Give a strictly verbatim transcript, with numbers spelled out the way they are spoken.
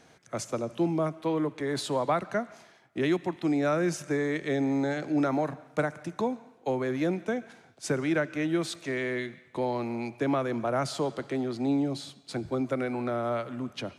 hasta la tumba, todo lo que eso abarca. Y hay oportunidades de, en un amor práctico, obediente, servir a aquellos que con tema de embarazo, pequeños niños, se encuentran en una lucha.